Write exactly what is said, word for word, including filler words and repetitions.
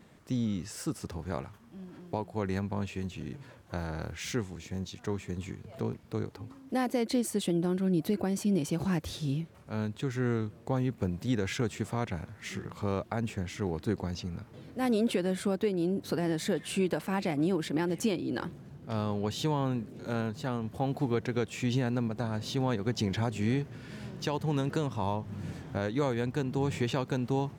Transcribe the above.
第四次投票了，包括联邦选举、呃市府选举、州选举都都有投。那在这次选举当中，你最关心哪些话题？嗯、呃，就是关于本地的社区发展是和安全是我最关心的。那您觉得说对您所在的社区的发展，您有什么样的建议呢？嗯、呃，我希望，嗯、呃，像彭库克这个区现在那么大，希望有个警察局，交通能更好，呃，幼儿园更多，学校更多。